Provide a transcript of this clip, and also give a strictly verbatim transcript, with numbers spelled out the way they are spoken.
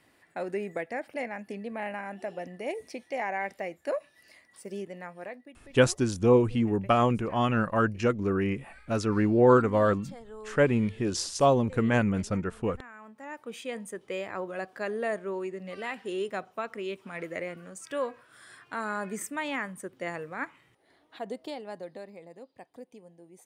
ಹೌದು, ಈ ಬಟರ್ಫ್ಲೈ ನಾನು ತಿಂಡಿ ಮಾಡೋಣ ಅಂತ ಬಂದೆ, ಚಿಟ್ಟೆ ಹಾರಾಡ್ತಾ ಇತ್ತು. ಸರಿ, ಇದನ್ನ ಹೊರಗೆ ಬಿಟ್ಬಿಟ್ಟು just as though he were bound to honor our jugglery as a reward of our treading his solemn commandments underfoot. ಒಂಥರ ಖುಷಿ ಅನಿಸುತ್ತೆ. ಅವುಗಳ ಕಲ್ಲರು ಇದನ್ನೆಲ್ಲ ಹೇಗಪ್ಪ ಕ್ರಿಯೇಟ್ ಮಾಡಿದ್ದಾರೆ ಅನ್ನೋಷ್ಟು ವಿಸ್ಮಯ ಅನಿಸುತ್ತೆ ಅಲ್ವಾ? ಅದಕ್ಕೆ ಅಲ್ವಾ ದೊಡ್ಡವ್ರು ಹೇಳೋದು, ಪ್ರಕೃತಿ ಒಂದು ವಿಸ್